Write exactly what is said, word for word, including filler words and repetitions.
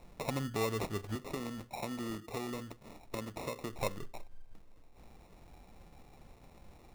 common borders with Ukraine, Hungary, Poland and the Czech Republic.